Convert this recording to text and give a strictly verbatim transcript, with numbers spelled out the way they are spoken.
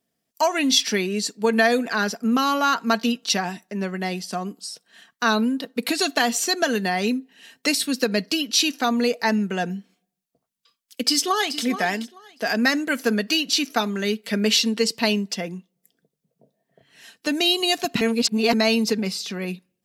Orange trees were known as Mala Medici in the Renaissance, and because of their similar name, this was the Medici family emblem. It is likely it is then like. that a member of the Medici family commissioned this painting. The meaning of the painting remains a mystery.